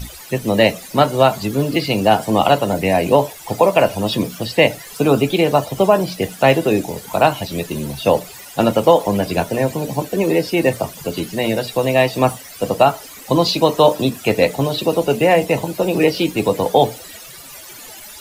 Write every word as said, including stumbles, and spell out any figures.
ですので、まずは自分自身がその新たな出会いを心から楽しむ。そして、それをできれば言葉にして伝えるということから始めてみましょう。あなたと同じ学年を組めて本当に嬉しいですと。今年いちねんよろしくお願いします。だとか、この仕事につけて、この仕事と出会えて本当に嬉しいということを